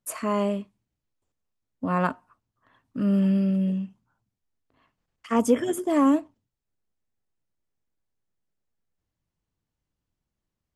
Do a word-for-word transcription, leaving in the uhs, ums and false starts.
猜完了。嗯，塔吉克斯坦。